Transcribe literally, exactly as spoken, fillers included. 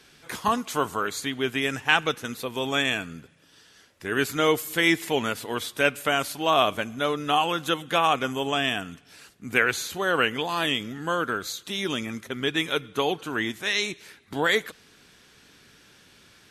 controversy with the inhabitants of the land. There is no faithfulness or steadfast love, and no knowledge of God in the land. There is swearing, lying, murder, stealing, and committing adultery. They break